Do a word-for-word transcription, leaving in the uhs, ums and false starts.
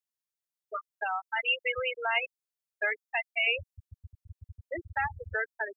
So honey really likes third cut hay. This batch of third cut is